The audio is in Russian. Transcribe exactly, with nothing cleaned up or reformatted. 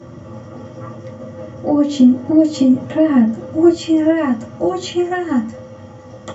Очень, очень рад, очень рад, очень рад.